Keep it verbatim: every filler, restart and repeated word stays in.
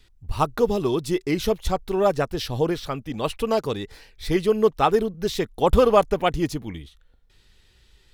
ভাগ্য ভালো যে এইসব ছাত্ররা যাতে শহরের শান্তি নষ্ট না করে সেই জন্য তাদের উদ্দেশ্যে কঠোর বার্তা পাঠিয়েছে পুলিশ।